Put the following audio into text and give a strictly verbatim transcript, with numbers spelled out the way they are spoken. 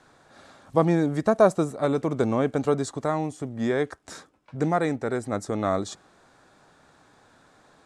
V-am invitat astăzi alături de noi pentru a discuta un subiect de mare interes național.